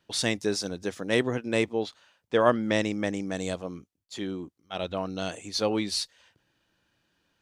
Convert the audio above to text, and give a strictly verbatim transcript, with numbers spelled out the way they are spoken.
Saint is in a different neighborhood in Naples. There are many, many, many of them to Maradona. He's always